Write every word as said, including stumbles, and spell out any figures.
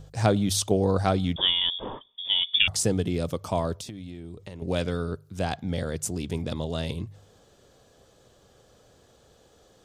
how you score, how you proximity of a car to you, and whether that merits leaving them a lane.